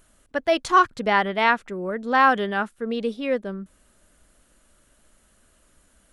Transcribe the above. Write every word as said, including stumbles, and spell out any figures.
but they talked about it afterward loud enough for me to hear them.